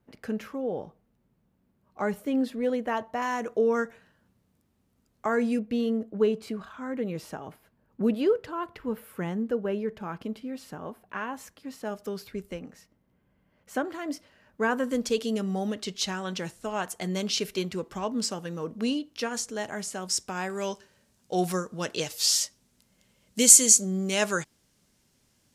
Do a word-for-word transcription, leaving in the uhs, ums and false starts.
control? Are things really that bad, or are you being way too hard on yourself? Would you talk to a friend the way you're talking to yourself? Ask yourself those three things. Sometimes, rather than taking a moment to challenge our thoughts and then shift into a problem-solving mode, we just let ourselves spiral over what ifs. This is never